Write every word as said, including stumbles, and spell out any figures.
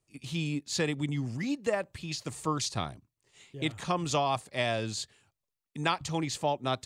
he said when you read that piece the first time, yeah. it comes off as not Tony's fault, not